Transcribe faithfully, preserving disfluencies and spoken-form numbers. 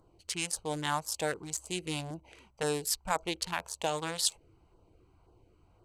entities will now start receiving those property tax dollars